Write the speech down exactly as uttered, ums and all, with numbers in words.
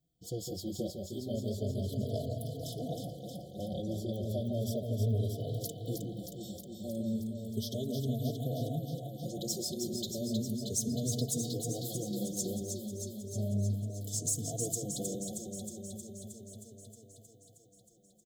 Das ist das, was ich was ich meine, das ist nicht mehr. Also so eine Fahne ist auch was anderes. Wir steigen auf den Hardcore ein. Also das, was wir jetzt betreiben, das macht tatsächlich das Nachführen. Das ist ein Arbeitsmodell.